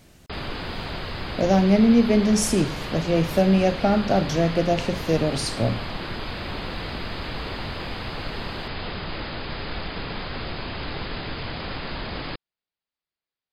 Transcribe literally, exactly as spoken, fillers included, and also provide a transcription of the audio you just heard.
Roedd angen i ni fynd yn syth, felly aethon ni a'r plant adre gyda llythyr o'r ysgol.